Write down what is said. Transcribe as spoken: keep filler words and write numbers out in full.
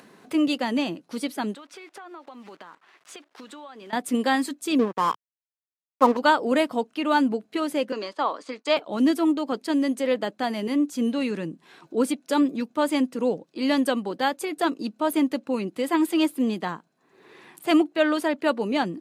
같은 기간에 구십삼조 칠천억 원보다 십구조 원이나 증가한 수치입니다. 정부가 올해 걷기로 한 목표 세금에서 실제 어느 정도 거쳤는지를 나타내는 진도율은 오십 점 육 퍼센트로 일 년 전보다 칠 점 이 퍼센트포인트 상승했습니다. 세목별로 살펴보면